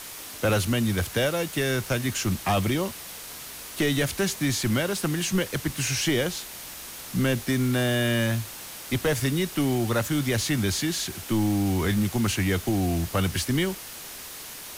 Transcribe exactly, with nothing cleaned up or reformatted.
περασμένη Δευτέρα και θα λήξουν αύριο. Και για αυτές τις ημέρες θα μιλήσουμε επί της ουσίας με την ε, υπεύθυνη του Γραφείου Διασύνδεσης του Ελληνικού Μεσογειακού Πανεπιστημίου,